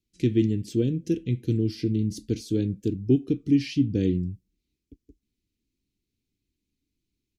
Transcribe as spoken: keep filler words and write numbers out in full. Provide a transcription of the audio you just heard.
che vegnan suenter enconuschan ins persuenter buca pli schi bein.